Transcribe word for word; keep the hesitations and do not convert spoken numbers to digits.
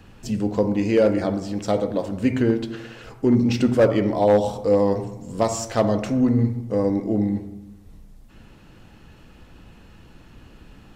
Sie, wo kommen die her, wie haben sie sich im Zeitablauf entwickelt und ein Stück weit eben auch, äh, was kann man tun, ähm, um